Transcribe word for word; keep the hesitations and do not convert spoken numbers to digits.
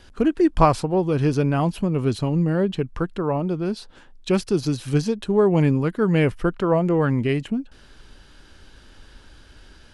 Could it be possible that his announcement of his own marriage had pricked her on to this, just as his visit to her when in liquor may have pricked her on to her engagement?